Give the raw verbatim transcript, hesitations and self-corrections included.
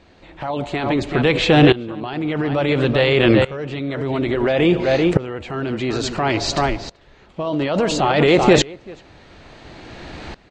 Harold Camping's prediction and reminding everybody of the date and encouraging everyone to get ready for the return of Jesus Christ. Well, on the other side, atheists